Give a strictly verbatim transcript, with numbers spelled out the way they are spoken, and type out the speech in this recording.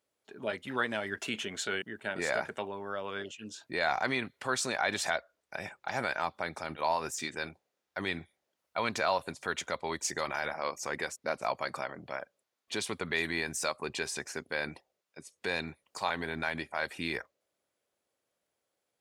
like you right now you're teaching, so you're kind of yeah. stuck at the lower elevations. Yeah. I mean, personally, I just had, I, I haven't alpine climbed at all this season. I mean, I went to Elephant's Perch a couple of weeks ago in Idaho, so I guess that's alpine climbing, but just with the baby and stuff, logistics have been, it's been climbing in ninety-five heat